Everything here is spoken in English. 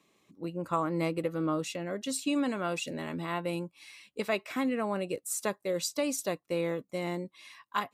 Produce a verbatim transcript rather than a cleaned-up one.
we can call a negative emotion or just human emotion that I'm having, if I kind of don't want to get stuck there, stay stuck there, then I,